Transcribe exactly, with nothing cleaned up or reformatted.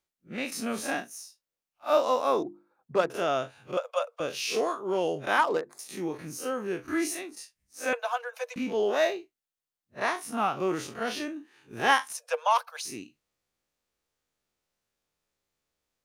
Makes no sense. Oh, oh, oh. But, uh, but, but, but short roll ballots to a conservative precinct, send one hundred fifty people away? That's not voter suppression. That's democracy.